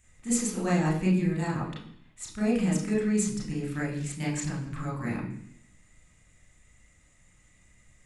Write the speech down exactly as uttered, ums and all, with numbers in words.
This is the way I figure it out. Sprague has good reason to be afraid he's next on the program.